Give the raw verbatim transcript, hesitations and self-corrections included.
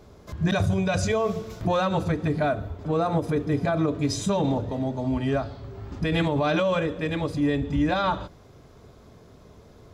de la Fundación podamos festejar, podamos festejar lo que somos como comunidad. Tenemos valores, tenemos identidad.